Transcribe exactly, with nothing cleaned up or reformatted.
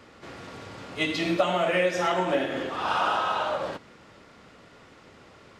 એ ચિંતામાં રહે સારું ને.